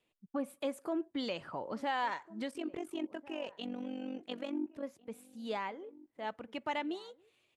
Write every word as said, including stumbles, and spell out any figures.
Pues es complejo, o Es sea, yo siempre complejo, o siento que sea, en un evento especial, o sea, porque para mí, ajá.